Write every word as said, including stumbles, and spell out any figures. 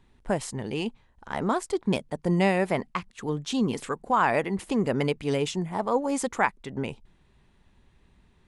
Personally, I must admit that the nerve and actual genius required in finger manipulation have always attracted me.